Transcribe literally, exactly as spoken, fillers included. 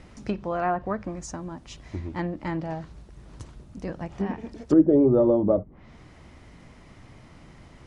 people that I like working with so much, mm-hmm. and and uh, do it like that. Three things I love about